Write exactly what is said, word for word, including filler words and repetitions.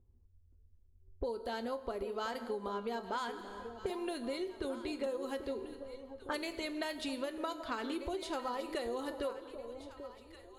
પોતાનો પરિવાર ગુમાવ્યા બાદ તેમનું દિલ તૂટી ગયું હતું અને તેમના જીવનમાં ખાલીપો છવાઈ ગયો હતો.